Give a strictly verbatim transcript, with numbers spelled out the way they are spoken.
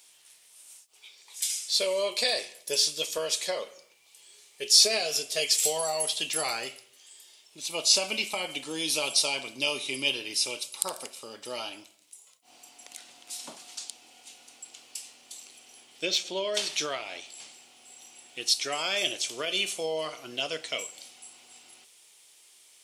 So okay, this is the first coat. It says it takes four hours to dry. It's about seventy-five degrees outside with no humidity, so it's perfect for drying. This floor is dry. It's dry and it's ready for another coat.